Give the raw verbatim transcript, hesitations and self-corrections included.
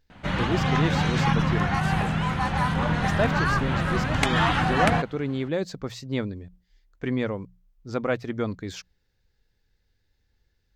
то вы, скорее всего, саботируете себя. Оставьте в своем списке дела, которые не являются повседневными. К примеру, забрать ребенка из школы.